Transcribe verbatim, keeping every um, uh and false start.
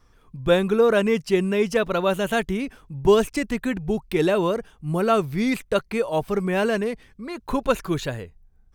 बंगलोर आणि चेन्नईच्या प्रवासासाठी बसचे तिकीट बुक केल्यावर मला वीस टक्के ऑफर मिळाल्याने मी खूपच खुश आहे.